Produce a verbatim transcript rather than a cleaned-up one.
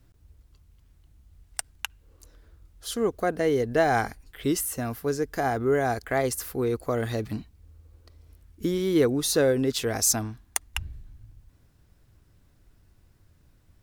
Soro kwada yɛ da a Christianfo dze kaa ber a Christfo rekɔr heaven. Iyi yɛ wusɔr n'ekyir asɛm.